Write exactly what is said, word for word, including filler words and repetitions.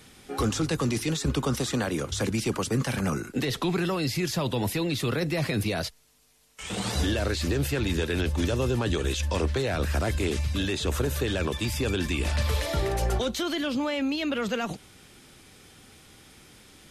Consulta condiciones en tu concesionario. Servicio postventa Renault. Descúbrelo en Sirsa Automoción y su red de agencias. La residencia líder en el cuidado de mayores, Orpea Aljaraque, les ofrece la noticia del día. Ocho de los nueve miembros de la